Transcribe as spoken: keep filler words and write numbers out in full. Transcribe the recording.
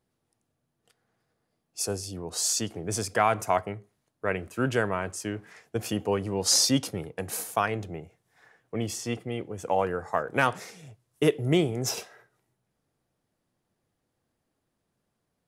He says, you will seek me. This is God talking, writing through Jeremiah to the people. You will seek me and find me when you seek me with all your heart. Now, it means